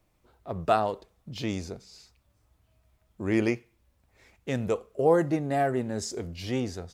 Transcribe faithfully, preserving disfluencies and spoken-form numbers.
about Jesus. Really? In the ordinariness of Jesus,